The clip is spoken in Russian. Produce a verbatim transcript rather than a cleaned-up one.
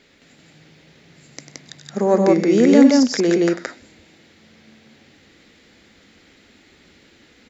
робби уильямс клип